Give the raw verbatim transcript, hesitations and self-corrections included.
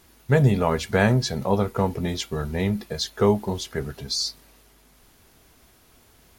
Many large banks and other companies were named as co-conspirators.